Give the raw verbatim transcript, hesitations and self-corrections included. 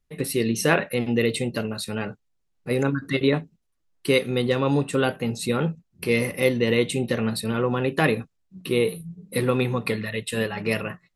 especializar en Derecho Internacional. Hay una materia que me llama mucho la atención, que es el Derecho Internacional Humanitario, que es lo mismo que el derecho de la guerra.